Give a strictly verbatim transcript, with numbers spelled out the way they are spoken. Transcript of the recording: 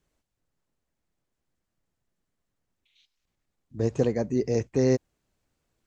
Bestia, Katy, este